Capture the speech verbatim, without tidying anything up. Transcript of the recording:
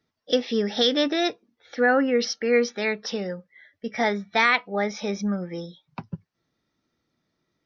If you hated it, throw your spears there too, because that was his movie.